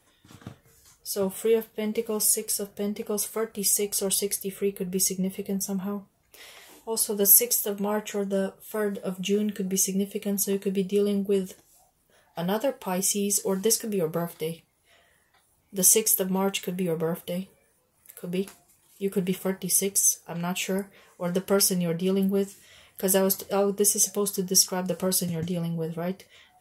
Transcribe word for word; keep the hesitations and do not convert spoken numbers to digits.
So Three of Pentacles, Six of Pentacles, forty-six or sixty-three could be significant somehow. Also the sixth of March or the third of June could be significant, so you could be dealing with another Pisces, or this could be your birthday. The sixth of March could be your birthday. Could be. You could be forty-six, I'm not sure. Or the person you're dealing with. Because I was, oh, this is supposed to describe the person you're dealing with, right?